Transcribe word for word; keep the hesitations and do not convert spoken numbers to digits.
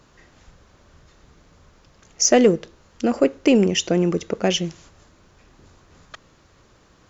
салют ну хоть ты мне что нибудь покажи